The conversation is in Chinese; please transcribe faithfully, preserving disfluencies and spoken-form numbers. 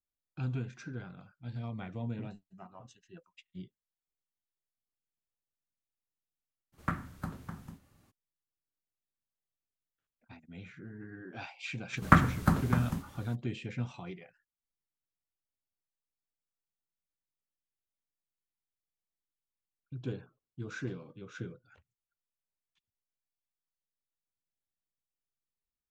嗯，对，是这样的，而且要买装备乱七八糟，其实也不便宜。哎，没事，哎，是的，是的，确实这边好像对学生好一点。对，有室友，有室友的。